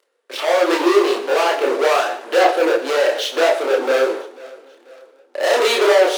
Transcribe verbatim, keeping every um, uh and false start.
Hardly any black and white. Definite yes, definite no. And even on